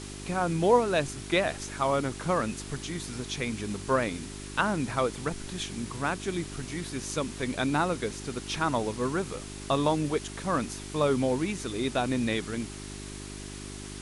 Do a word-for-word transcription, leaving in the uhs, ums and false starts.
can more or less guess how an occurrence produces a change in the brain, and how its repetition gradually produces something analogous to the channel of a river, along which currents flow more easily than in neighbouring